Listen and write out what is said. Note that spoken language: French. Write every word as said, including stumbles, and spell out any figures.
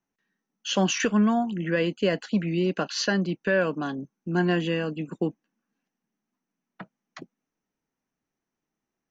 Son surnom lui a été attribué par Sandy Pearlman, manager du groupe.